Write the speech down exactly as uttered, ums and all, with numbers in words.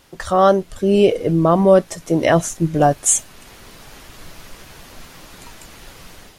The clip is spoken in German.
Grand Prix im Marmot den ersten Platz.